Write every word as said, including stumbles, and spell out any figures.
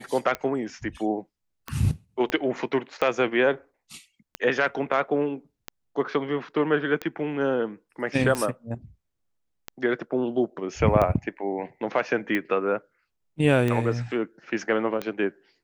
contar com isso. Tipo, o, o futuro que tu estás a ver é já contar com, com a questão de ver o futuro, mas vira tipo um... Uh, como é que sim, se chama? Sim, é. Vira tipo um loop, sei lá. Tipo, não faz sentido, tá a ver? Yeah, yeah, é uma coisa yeah. que fisicamente não faz sentido.